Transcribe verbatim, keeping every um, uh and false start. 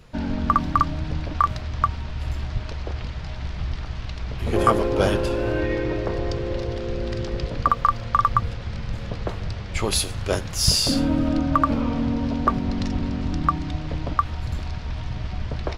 You could have a bed. Choice of beds.